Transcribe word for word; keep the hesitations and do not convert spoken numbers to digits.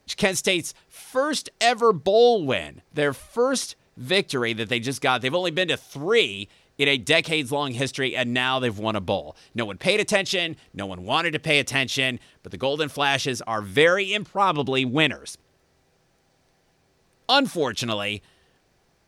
Kent State's first ever bowl win, their first victory that they just got. They've only been to three in a decades-long history, and now they've won a bowl. No one paid attention. No one wanted to pay attention, but the Golden Flashes are very improbably winners. Unfortunately,